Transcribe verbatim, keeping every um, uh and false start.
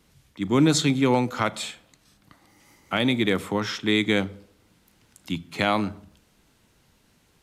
Die Bundesregierung hat einige der Vorschläge, die Kern